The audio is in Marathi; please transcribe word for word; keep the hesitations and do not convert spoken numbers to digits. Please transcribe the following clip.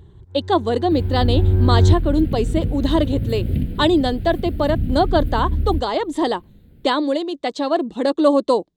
एका वर्गमित्राने माझ्याकडून पैसे उधार घेतले आणि नंतर ते परत न करता तो गायब झाला, त्यामुळे मी त्याच्यावर भडकलो होतो.